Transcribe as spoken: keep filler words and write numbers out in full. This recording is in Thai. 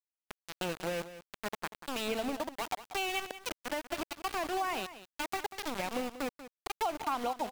เว้ยปีแล้วมึงก็บอกว่าปีนึงเลยจะมาด้วยแล้วก็อย่างเงี้ยมึงคือโดนความลบของ